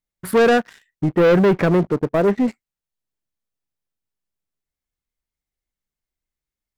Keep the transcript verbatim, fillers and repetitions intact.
fuera y te doy el medicamento, ¿te parece?